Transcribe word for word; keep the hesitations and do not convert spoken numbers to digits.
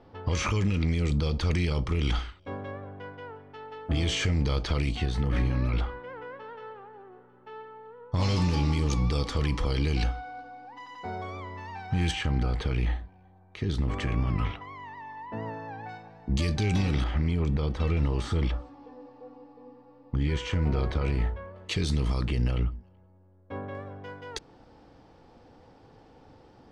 Աշխարհն էլ մի օր դադարի ապրել, ես չեմ դադարի քեզնով հիանալ։ Արևն էլ մի օր դադարի փայլել, ես չեմ դադարի քեզնով ջերմանալ։ Գետերն էլ մի օր դադարեն հոսել, ես չեմ դադարի քեզնով հագենալ։